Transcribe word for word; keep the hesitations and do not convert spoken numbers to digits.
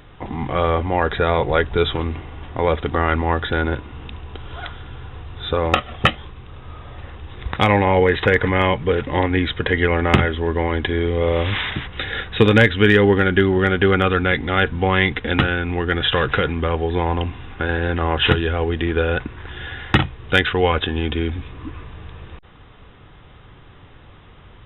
uh, marks out like this one. I left the grind marks in it. So I don't always take them out, but on these particular knives we're going to. Uh, so the next video we're going to do, we're going to do another neck knife blank, and then we're going to start cutting bevels on them, and I'll show you how we do that. Thanks for watching, YouTube.